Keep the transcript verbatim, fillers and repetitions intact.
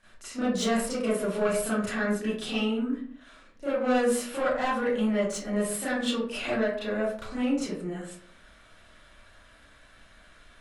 Majestic as the voice sometimes became, there was forever in it an essential character of plaintiveness.